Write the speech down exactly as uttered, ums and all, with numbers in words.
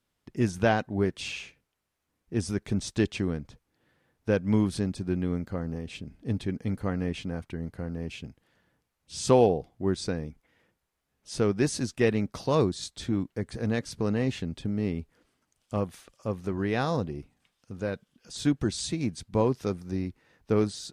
is that which is the constituent that moves into the new incarnation, into incarnation after incarnation. Soul, we're saying. So this is getting close to ex- an explanation to me of of the reality that supersedes both of the those